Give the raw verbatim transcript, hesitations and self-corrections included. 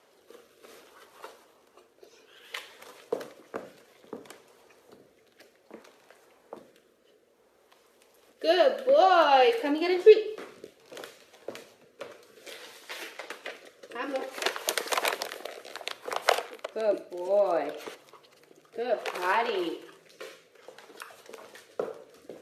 Good boy. Come and get a treat. Have more. Good boy. Good potty.